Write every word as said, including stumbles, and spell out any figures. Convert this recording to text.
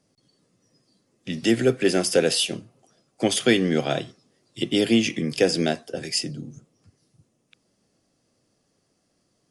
Il développe les installations, construit une muraille et érige une casemate avec ses douves.